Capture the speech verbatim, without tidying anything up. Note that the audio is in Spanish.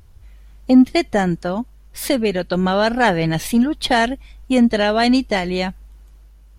Entretanto, Severo tomaba Rávena sin luchar y entraba en Italia.